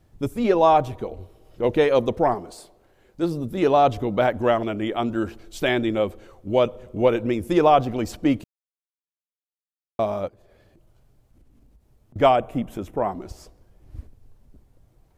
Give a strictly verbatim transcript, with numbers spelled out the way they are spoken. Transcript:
The theological, okay, of the promise. This is the theological background and the understanding of what, what it means. Theologically speaking, uh, God keeps his promise.